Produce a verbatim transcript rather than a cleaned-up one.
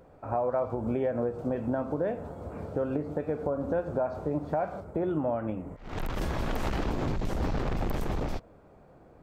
Howrah, Hooghly and West মেদিনীপুরে চল্লিশ থেকে পঞ্চাশ গাস্টিং ষাট টিল মর্নিং।